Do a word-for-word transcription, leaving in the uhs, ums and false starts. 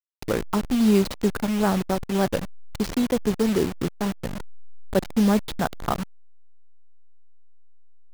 often used to come round about eleven to see that the windows were fastened, but too much not come.